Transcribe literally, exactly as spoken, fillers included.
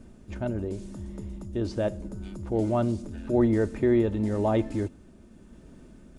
Trinity is that for one four-year period in your life, you're